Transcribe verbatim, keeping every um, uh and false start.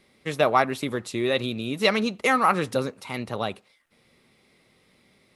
that wide receiver two that he needs. I mean, he, Aaron Rodgers doesn't tend to like